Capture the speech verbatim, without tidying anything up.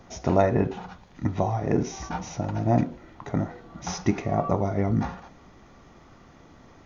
stellated vires so they don't kind of stick out the way I'm